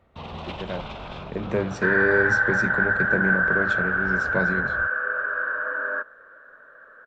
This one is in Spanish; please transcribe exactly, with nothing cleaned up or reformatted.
literal. Entonces, pues sí, como que también aprovechar esos espacios.